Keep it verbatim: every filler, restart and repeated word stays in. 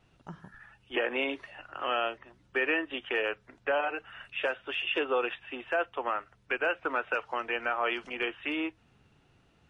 آها. یعنی برنجی که در شصت و شش هزار و سیصد تومان به دست مصرف کننده نهایی میرسید